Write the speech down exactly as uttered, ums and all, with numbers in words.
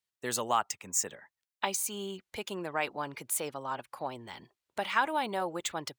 There's a lot to consider. I see. Picking the right one could save a lot of coin then. But how do I know which one to